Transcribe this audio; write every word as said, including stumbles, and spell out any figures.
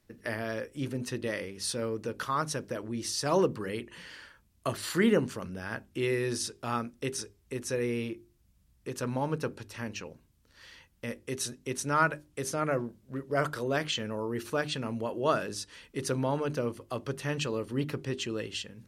uh, even today. So the concept that we celebrate of freedom from that is um, it's it's a it's a moment of potential. It's it's not it's not a re- recollection or a reflection on what was. It's a moment of, of potential, of recapitulation.